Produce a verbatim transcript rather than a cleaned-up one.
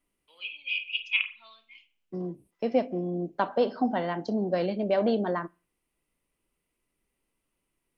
đối về thể trạng hơn đấy. Ừ. Cái việc tập ấy không phải làm cho mình gầy lên hay béo đi, mà làm